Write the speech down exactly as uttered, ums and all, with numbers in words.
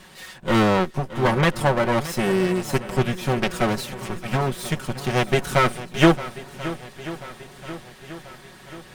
euh, pour pouvoir mettre en valeur ces, cette production de betterave à sucre bio, sucre-betterave bio.